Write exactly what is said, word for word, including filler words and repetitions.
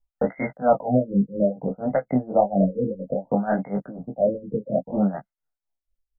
existe la común la discusión de actividad ganadera que transforma el principalmente esta una